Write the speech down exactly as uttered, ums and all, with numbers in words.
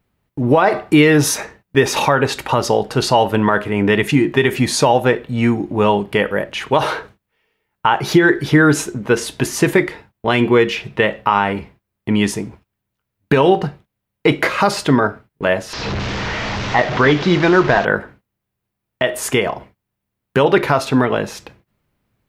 What is this hardest puzzle to solve in marketing that if you that if you solve it, you will get rich? Well, uh, here here's the specific language that I am using. Build a customer list at break even or better at scale. Build a customer list